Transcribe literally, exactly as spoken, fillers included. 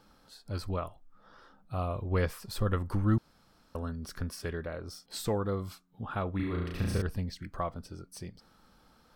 as well, uh, with sort of group islands considered as sort of how we would consider things to be provinces, it seems.